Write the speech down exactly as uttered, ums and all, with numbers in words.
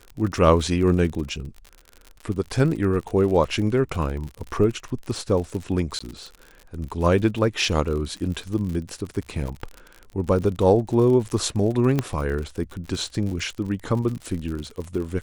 were drowsy or negligent, for the ten Iroquois watching their time approached with the stealth of lynxes, and glided like shadows into the midst of the camp, where by the dull glow of the smouldering fires they could distinguish the recumbent figures of their victims.